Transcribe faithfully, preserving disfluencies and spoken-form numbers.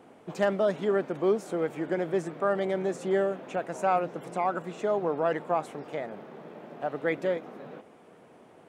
Temba here at the booth, so if you're going to visit Birmingham this year, check us out at the photography show. We're right across from Canon. Have a great day.